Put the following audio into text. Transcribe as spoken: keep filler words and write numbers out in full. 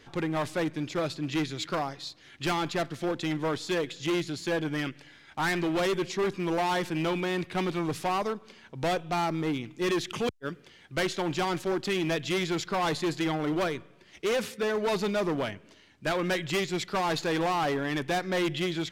putting our faith and trust in Jesus Christ. John chapter fourteen, verse six, Jesus said to them, I am the way, the truth, and the life, and no man cometh unto the Father but by me. It is clear, based on John fourteen, that Jesus Christ is the only way. If there was another way, that would make Jesus Christ a liar, and if that made Jesus